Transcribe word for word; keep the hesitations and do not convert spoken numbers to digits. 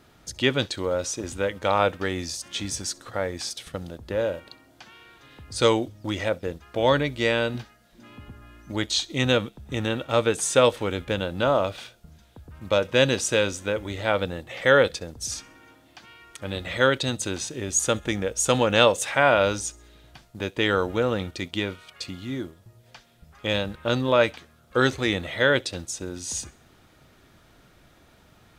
What's given to us is that God raised Jesus Christ from the dead. So we have been born again, which in, a, in and of itself would have been enough. But then it says that we have an inheritance. An inheritance is, is something that someone else has that they are willing to give to you. And unlike earthly inheritances,